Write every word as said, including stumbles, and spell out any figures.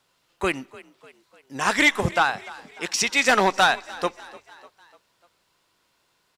कोई नागरिक होता है, एक सिटीजन होता है, तो